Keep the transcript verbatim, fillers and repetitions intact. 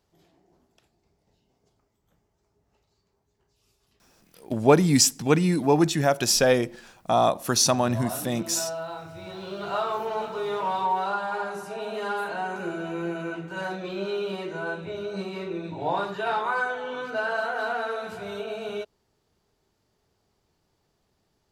What do you what do you what would you have to say uh, for someone who thinks